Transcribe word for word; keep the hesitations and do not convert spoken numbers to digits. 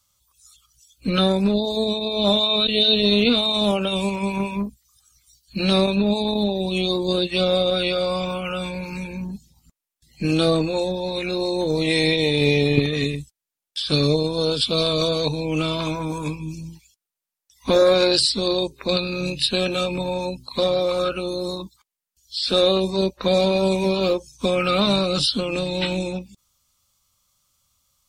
नमो आचार्याणां नमो युवजायाणां नमो लोये सवसाहुनां असो पंचनमोकारो सर्वपावपणासनो